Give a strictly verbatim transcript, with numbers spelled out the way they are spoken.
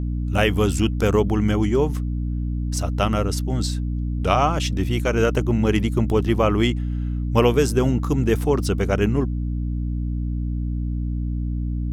L-ai văzut pe robul meu Iov?" Satan a răspuns: "Da, și de fiecare dată când mă ridic împotriva lui, mă lovesc de un câmp de forță pe care nu-l